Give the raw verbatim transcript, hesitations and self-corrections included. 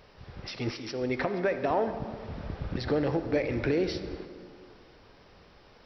as you can see. So when it comes back down, it's going to hook back in place.